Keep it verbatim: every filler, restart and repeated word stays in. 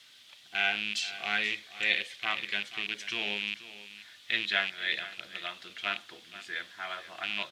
and I hear it's apparently going to be withdrawn in January and put in the London Transport Museum. However, I'm not